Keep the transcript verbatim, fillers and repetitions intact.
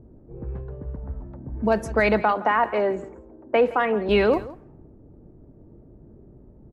What's great about that is they find you